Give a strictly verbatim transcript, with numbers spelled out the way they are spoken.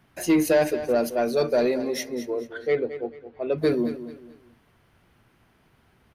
یک ظرف پر از غذا برای موش می‌برد. خیلی خوب، حالا بگو.